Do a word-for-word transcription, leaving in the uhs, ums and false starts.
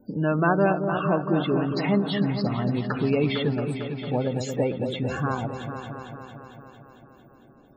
No matter how good your intentions are in the creation of whatever statement you have,